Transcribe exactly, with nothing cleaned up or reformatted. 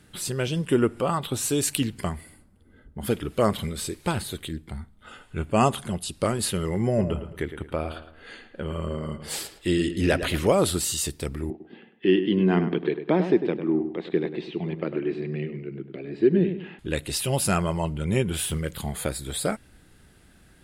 On s'imagine que le peintre sait ce qu'il peint. En fait, le peintre ne sait pas ce qu'il peint. Le peintre, quand il peint, il se met au monde, quelque part. Euh, et il apprivoise aussi ses tableaux. Et il n'aime peut-être pas ces tableaux, parce que la question n'est pas de les aimer ou de ne pas les aimer. La question, c'est à un moment donné de se mettre en face de ça.